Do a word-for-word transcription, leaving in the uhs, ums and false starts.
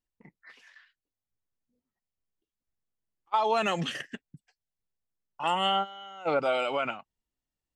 Ah, bueno. Ah, verdad, verdad. Bueno,